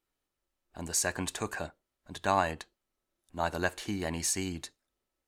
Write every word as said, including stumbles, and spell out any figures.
And the second took her, and died, neither left he any seed.